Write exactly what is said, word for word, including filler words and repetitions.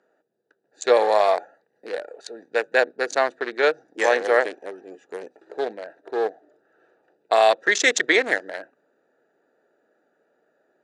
So, uh, yeah, so that, that, that sounds pretty good? Yeah, Volume's all right? Everything's great. Cool, man, cool. Uh, appreciate you being here, man.